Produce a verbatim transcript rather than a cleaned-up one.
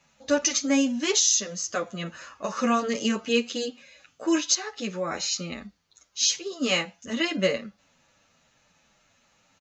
otoczyć najwyższym stopniem ochrony i opieki kurczaki właśnie, świnie, ryby.